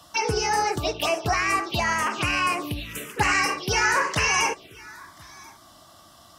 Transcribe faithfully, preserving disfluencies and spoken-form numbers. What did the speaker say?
Music and clap your hands.